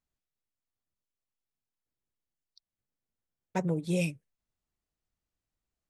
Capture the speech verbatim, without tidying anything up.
Bạch màu vàng.